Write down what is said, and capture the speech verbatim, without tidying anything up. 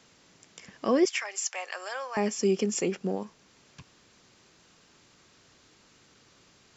Always try to spend a little less so you can save more.